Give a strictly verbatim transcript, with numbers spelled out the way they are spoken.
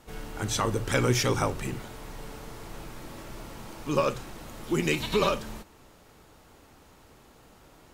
And so the pillar shall help him. Blood. We need blood.